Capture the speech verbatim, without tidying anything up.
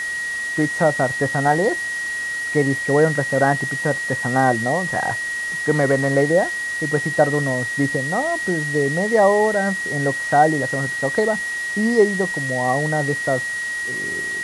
pizzas artesanales, que dices que voy a un restaurante y pizza artesanal, ¿no? O sea, que me venden la idea. Y pues si tardo unos, dicen, no, pues de media hora en lo que sale y la hacemos, ok, va. Y he ido como a una de estas... Eh,